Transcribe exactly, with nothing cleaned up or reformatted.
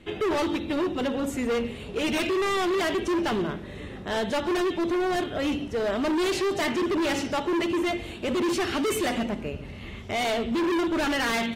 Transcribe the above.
একটু অল্প একটু মানে বলছি যে এই রেটিনা আমি আগে চিনতাম না। যখন আমি প্রথমবার ওই আমার মেয়ের সহ চারজনকে নিয়ে আসি তখন দেখি যে এদের ইসে হাদিস লেখা থাকে, বিভিন্ন কোরআনের আয়াত